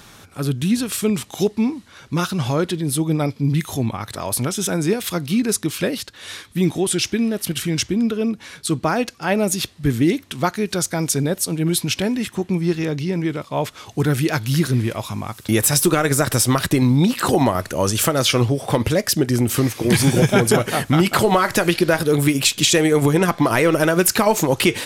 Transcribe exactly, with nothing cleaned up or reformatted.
Also diese fünf Gruppen machen heute den sogenannten Mikromarkt aus. Und das ist ein sehr fragiles Geflecht, wie ein großes Spinnennetz mit vielen Spinnen drin. Sobald einer sich bewegt, wackelt das ganze Netz und wir müssen ständig gucken, wie reagieren wir darauf oder wie agieren wir auch am Markt. Jetzt hast du gerade gesagt, das macht den Mikromarkt aus. Ich fand das schon hochkomplex mit diesen fünf großen Gruppen und so. Mikromarkt habe ich gedacht, irgendwie, ich stelle mich irgendwo hin, habe ein Ei und einer will es kaufen. Okay,